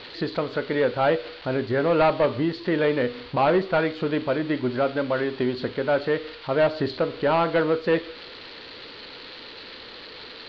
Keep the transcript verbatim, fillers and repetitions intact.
System સક્રિય થાય અને જેનો લાભ વીસથી લઈને બાવીસ તારીખ સુધી ફરીથી ગુજરાતને મળે તેવી શક્યતા છે. હવે આ સિસ્ટમ ક્યાં આગળ વધશે